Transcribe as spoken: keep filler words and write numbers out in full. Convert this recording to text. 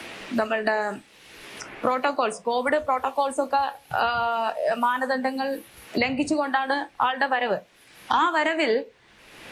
നമ്മളുടെ protocols Covid protocols ഒക്കെ മാനദണ്ഡങ്ങൾ ലംഘിച്ചുകൊണ്ടാണ് ആളുടെ വരവ്. ആ വരവിൽ